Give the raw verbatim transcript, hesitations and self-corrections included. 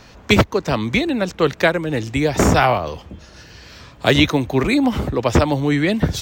Pisco también en Alto del Carmen el día sábado. Allí concurrimos, lo pasamos muy bien.